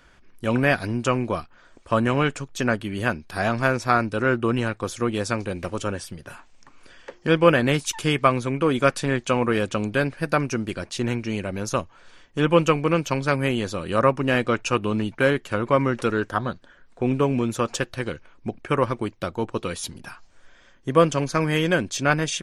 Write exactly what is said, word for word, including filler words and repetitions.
영내 안정과 번영을 촉진하기 위한 다양한 사안들을 논의할 것으로 예상된다고 전했습니다. 일본 엔에이치케이 방송도 이 같은 일정으로 예정된 회담 준비가 진행 중이라면서 일본 정부는 정상회의에서 여러 분야에 걸쳐 논의될 결과물들을 담은 공동문서 채택을 목표로 하고 있다고 보도했습니다. 이번 정상회의는 지난해